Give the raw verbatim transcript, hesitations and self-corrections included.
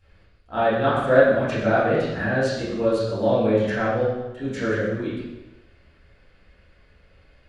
I did not fret much about it, as it was a long way to travel to church every week.